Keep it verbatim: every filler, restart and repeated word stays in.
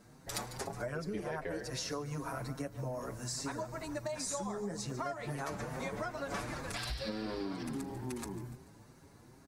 I'll be happy like to show you how to get more of the serum. I'm opening the main as door. As soon as you Hurry! Let me out of the umbrella.